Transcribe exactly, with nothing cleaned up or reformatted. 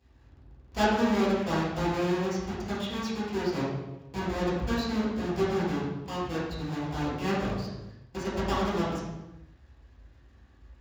documented by Aurelius' contemptuous refusal, and where the personal indignity offered to him by Eros was at the bottom of his